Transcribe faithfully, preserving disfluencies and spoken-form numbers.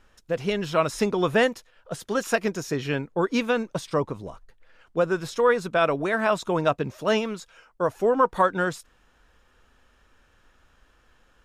that hinged on a single event, a split-second decision, or even a stroke of luck. Whether the story is about a warehouse going up in flames or a former partner's